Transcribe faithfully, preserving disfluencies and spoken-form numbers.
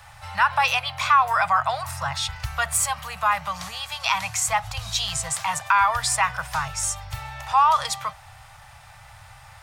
not by any power of our own flesh, but simply by believing and accepting Jesus as our sacrifice. Paul is proclaiming